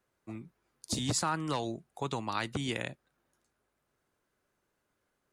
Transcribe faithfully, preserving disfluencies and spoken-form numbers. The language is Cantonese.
紫山路嗰度買啲嘢